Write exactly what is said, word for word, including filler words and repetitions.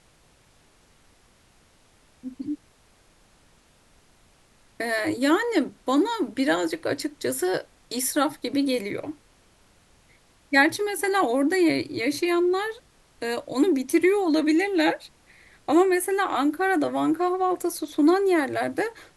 Hı hı. Ee, Yani bana birazcık açıkçası israf gibi geliyor. Gerçi mesela orada ya- yaşayanlar e, onu bitiriyor olabilirler. Ama mesela Ankara'da Van kahvaltısı sunan yerlerde